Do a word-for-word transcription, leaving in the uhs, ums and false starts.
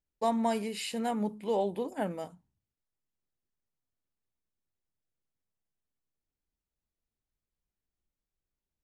yaşına mutlu oldular mı?